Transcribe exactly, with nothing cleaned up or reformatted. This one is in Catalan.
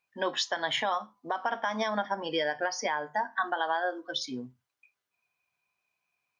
No obstant això, va pertànyer a una família de classe alta amb elevada educació.